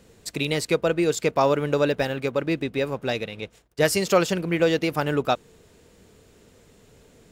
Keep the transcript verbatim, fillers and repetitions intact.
Screen है इसके ऊपर भी, उसके पावर विंडो वाले पैनल के ऊपर भी पीपीएफ अप्लाई करेंगे। जैसे इंस्टॉलेशन कंप्लीट हो जाती है फाइनल लुक आप